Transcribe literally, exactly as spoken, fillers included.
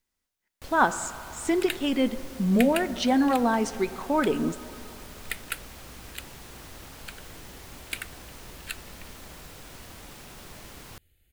plus syndicated more generalized recordings